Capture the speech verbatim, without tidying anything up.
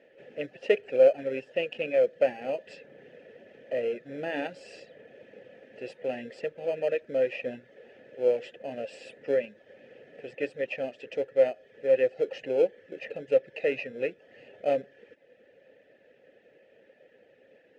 In particular, I'm going to be thinking about a mass displaying simple harmonic motion whilst on a spring, because it gives me a chance to talk about the idea of Hooke's law, which comes up occasionally. Um,